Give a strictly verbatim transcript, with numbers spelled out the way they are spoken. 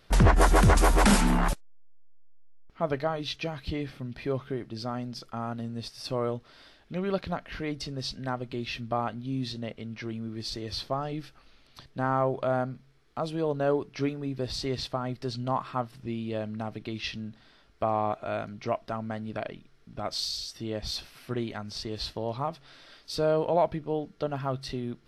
Hi there guys, Jack here from Pure Creative Designs, and in this tutorial I'm going to be looking at creating this navigation bar and using it in Dreamweaver C S five. Now um, as we all know, Dreamweaver C S five does not have the um, navigation bar um, drop down menu that that C S three and C S four have, so a lot of people don't know how to